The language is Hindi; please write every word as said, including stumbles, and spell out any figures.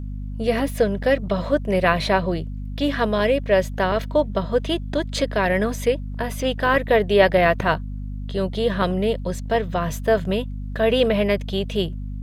यह सुनकर बहुत निराशा हुई कि हमारे प्रस्ताव को बहुत ही तुच्छ कारणों से अस्वीकार कर दिया गया था, क्योंकि हमने उस पर वास्तव में कड़ी मेहनत की थी।